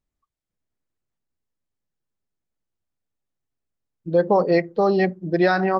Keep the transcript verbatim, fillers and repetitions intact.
देखो, एक तो ये बिरयानियों